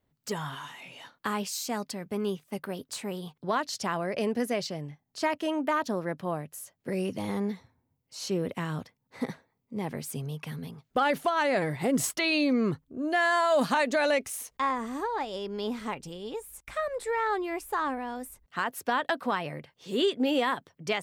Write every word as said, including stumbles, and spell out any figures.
Die. I shelter beneath the great tree. Watchtower in position. Checking battle reports. Breathe in. Shoot out. Never see me coming. By fire and steam! Now, hydraulics! Ahoy, me hearties. Come drown your sorrows. Hotspot acquired. Heat me up. Des-